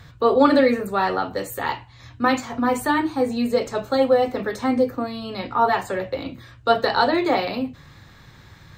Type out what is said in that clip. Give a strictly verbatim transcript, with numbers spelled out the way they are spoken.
But one of the reasons why I love this set, my, t my son has used it to play with and pretend to clean and all that sort of thing. But the other day,